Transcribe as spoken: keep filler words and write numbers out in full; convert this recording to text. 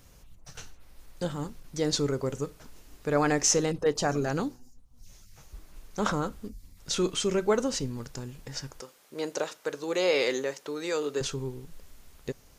Ajá, ya en su recuerdo. Pero bueno, excelente charla, ¿no? Ajá, su, su recuerdo es inmortal, exacto. Mientras perdure el estudio de su